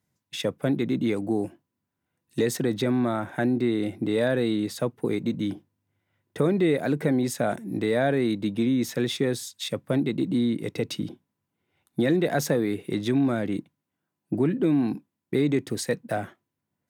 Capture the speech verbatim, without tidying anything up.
shappanɗe ɗiɗi e goo, lesre jemma hannde nde yaraay sappo e ɗiɗi, toonde alkamisa nde yaraay degree celsius shappanɗe ɗiɗi e taati, nyalde asawe e jummare gulɗum ɓeydoto seɗɗa.